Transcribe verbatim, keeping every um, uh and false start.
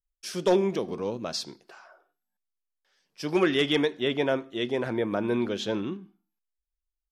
주동적으로 맞습니다. 죽음을 예견하면, 예견하면 맞는 것은